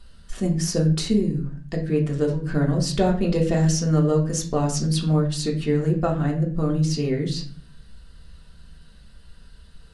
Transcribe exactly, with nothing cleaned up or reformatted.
"Think so too," agreed the Little Colonel, stopping to fasten the locust blossoms more securely behind the pony's ears.